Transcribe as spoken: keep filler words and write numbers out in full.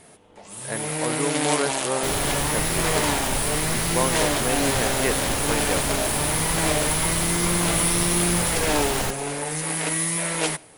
And although more restaurants have systems, we found that many have yet to find their place.